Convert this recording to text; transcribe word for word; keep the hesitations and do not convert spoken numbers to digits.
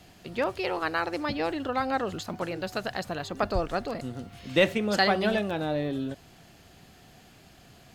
yo quiero ganar de mayor y el Roland Garros lo están poniendo hasta, hasta la sopa todo el rato, ¿eh? Décimo español en ganar el...